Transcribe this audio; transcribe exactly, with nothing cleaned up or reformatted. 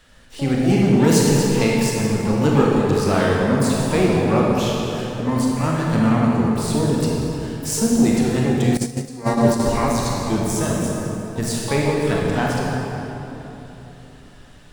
He would even risk his cakes and would deliberately desire the most fatal rubbish, the most uneconomical absurdity, simply to introduce into all his positive good sense his fatal fantastic